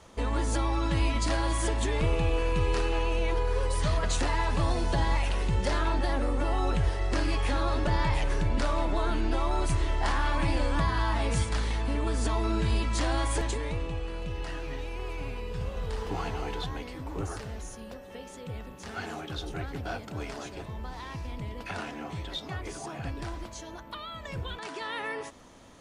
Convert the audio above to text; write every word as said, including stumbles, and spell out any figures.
It was only just a dream. So I traveled back down that road. Will you come back? No one knows. I realized it was only just a dream. Oh, I know he doesn't make you quiver. I know he doesn't break your back the way you like it. And I know he doesn't love you the way I do.